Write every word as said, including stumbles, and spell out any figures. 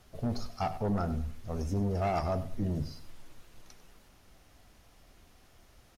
Elle se rencontre à Oman dans les Émirats arabes unis.